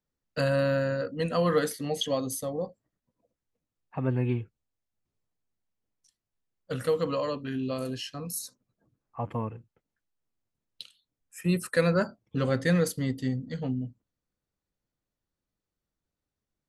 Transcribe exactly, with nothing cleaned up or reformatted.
آه مين أول رئيس لمصر بعد الثورة؟ محمد نجيب. الكوكب الأقرب لل- للشمس. عطارد. في في كندا لغتين رسميتين، إيه هما؟